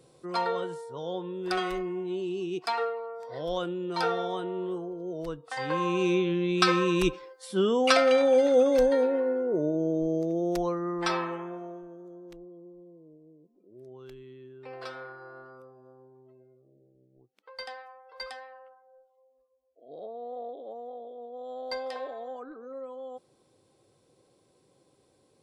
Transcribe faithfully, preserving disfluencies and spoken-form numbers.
そめに花の散りそう